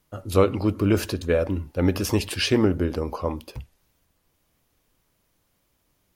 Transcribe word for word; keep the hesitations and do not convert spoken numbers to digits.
sollten gut belüftet werden, damit es nicht zu Schimmelbildung kommt.